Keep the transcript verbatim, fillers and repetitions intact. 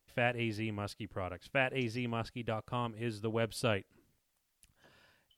Fat A Z Muskie products. fat a z muskie dot com is the website.